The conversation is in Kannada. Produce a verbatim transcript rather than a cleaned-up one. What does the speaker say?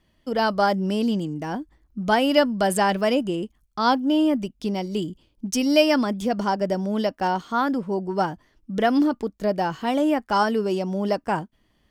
ಮಥುರಾಬಾದ್ ಮೇಲಿನಿಂದ ಭೈರಬ್ ಬಜಾ಼ರ್‌ವರೆಗೆ ಆಗ್ನೇಯ ದಿಕ್ಕಿನಲ್ಲಿ ಜಿಲ್ಲೆಯ ಮಧ್ಯಭಾಗದ ಮೂಲಕ ಹಾದುಹೋಗುವ ಬ್ರಹ್ಮಪುತ್ರದ ಹಳೆಯ ಕಾಲುವೆಯ ಮೂಲಕ